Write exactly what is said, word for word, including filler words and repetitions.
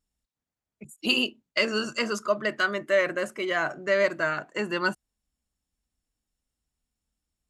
Sí, eso es eso es completamente verdad, es que ya de verdad es demasiado.